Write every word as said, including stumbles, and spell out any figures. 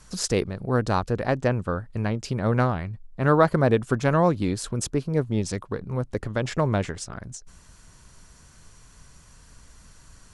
statement were adopted at Denver in nineteen oh nine and are recommended for general use when speaking of music written with the conventional measure signs.